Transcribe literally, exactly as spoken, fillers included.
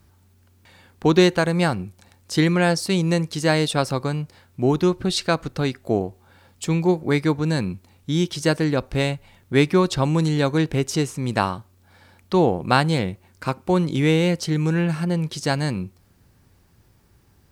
보도에 따르면 질문할 수 있는 기자의 좌석은 모두 표시가 붙어 있고 중국 외교부는 이 기자들 옆에 외교 전문 인력을 배치했습니다. 또 만일 각본 이외의 질문을 하는 기자는